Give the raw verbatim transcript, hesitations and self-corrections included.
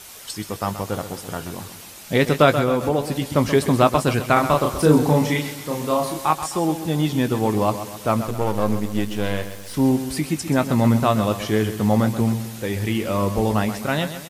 si to Tampa teda postrážila. Je to tak, bolo cítiť v tom šiestom zápase, že Tampa to chce ukončiť, tomu Dallasu absolútne nič nedovolila. Tam to bolo veľmi vidieť, že sú psychicky na to momentálne lepšie, že to momentum tej hry bolo na ich strane.